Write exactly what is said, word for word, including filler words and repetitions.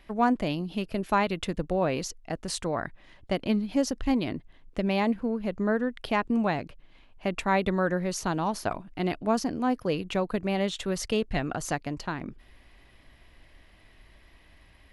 For one thing, he confided to the boys at the store that, in his opinion, the man who had murdered Captain Wegg had tried to murder his son also, and it wasn't likely Joe could manage to escape him a second time.